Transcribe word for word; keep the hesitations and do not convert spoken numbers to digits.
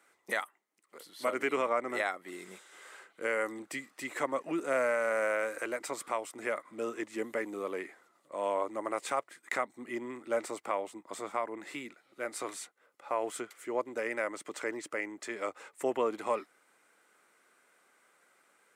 Ja. Så var det det, du havde regnet med? Ja, vi er enige. Øhm, de, de kommer ud af, af landsholdspausen her med et hjemmebane-nederlag. Og når man har tabt kampen inden landsholdspausen, og så har du en hel landsholdspause, fjorten dage nærmest på træningsbanen til at forberede dit hold,